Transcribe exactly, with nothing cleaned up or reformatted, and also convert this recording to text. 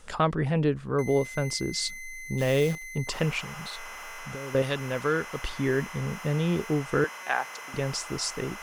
comprehended verbal offenses, nay, intentions, though they had never appeared in any overt act against the state.